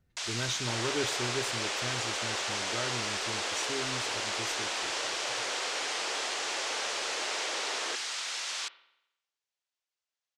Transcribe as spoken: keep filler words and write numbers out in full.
The National Weather Service and the Kansas National Guard maintain facilities at this location.